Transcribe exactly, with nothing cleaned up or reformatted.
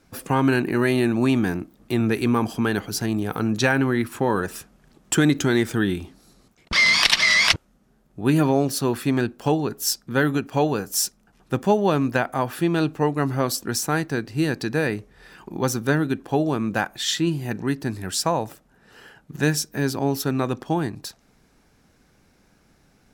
of prominent Iranian women in the Imam Khomeini Husseiniya on January fourth, twenty twenty-three. We have also female poets, very good poets. The poem that our female program host recited here today was a very good poem that she had written herself. This is also another point.